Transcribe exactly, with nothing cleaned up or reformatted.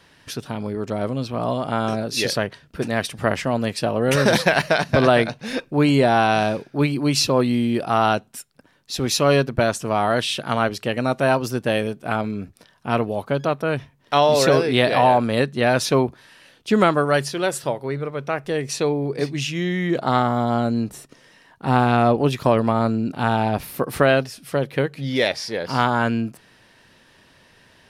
The time we were driving as well, uh, it's yeah. just like putting extra pressure on the accelerator. But like we uh, we we saw you at so we saw you at the Best of Irish, and I was gigging that day. That was the day that um I had a walkout that day. Oh so, really? Yeah. yeah. Oh mate, yeah. So do you remember? Right. So let's talk a wee bit about that gig. So it was you and. Uh, what did you call your man? Uh, F- Fred Fred Cook. Yes, yes. And